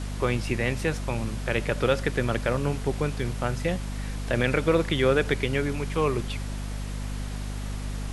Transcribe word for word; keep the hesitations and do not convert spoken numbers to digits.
coincidencias con caricaturas que te marcaron un poco en tu infancia. También recuerdo que yo de pequeño vi mucho Luchi-